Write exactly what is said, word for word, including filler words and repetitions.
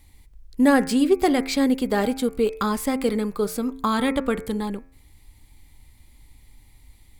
నా జీవిత లక్ష్యానికి దారి చూపే ఆశాకిరణం కోసం ఆరాటపడుతున్నాను.